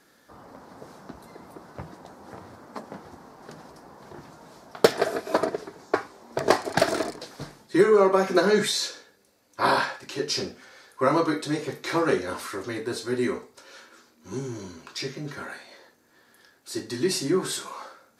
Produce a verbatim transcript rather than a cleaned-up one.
Here we are back in the house. Ah, the kitchen, where I'm about to make a curry after I've made this video. Mmm, chicken curry. C'est delicioso.